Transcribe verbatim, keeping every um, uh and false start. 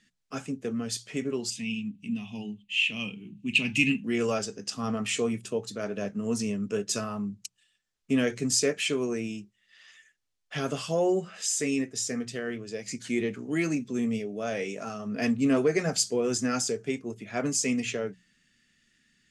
I think the most pivotal scene in the whole show, which I didn't realize at the time, I'm sure you've talked about it ad nauseum, but, um, you know, conceptually, how the whole scene at the cemetery was executed really blew me away. Um, and, you know, we're going to have spoilers now. So people, if you haven't seen the show,